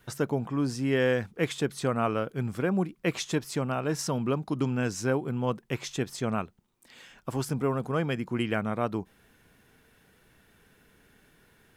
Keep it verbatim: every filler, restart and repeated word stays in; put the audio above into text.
Asta concluzie excepțională. În vremuri excepționale să umblăm cu Dumnezeu în mod excepțional. A fost împreună cu noi medicul Ileana Radu.